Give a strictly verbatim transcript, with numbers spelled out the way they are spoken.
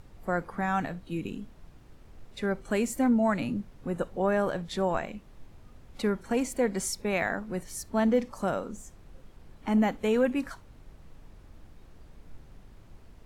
for a crown of beauty, to replace their mourning with the oil of joy, to replace their despair with splendid clothes, and that they would be